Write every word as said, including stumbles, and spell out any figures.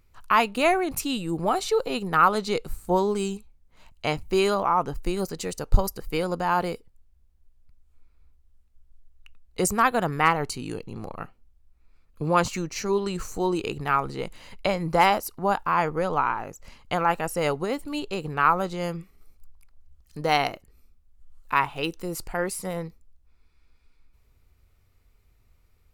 I guarantee you, once you acknowledge it fully and feel all the feels that you're supposed to feel about it, it's not going to matter to you anymore. Once you truly, fully acknowledge it. And that's what I realized. And like I said, with me acknowledging that I hate this person,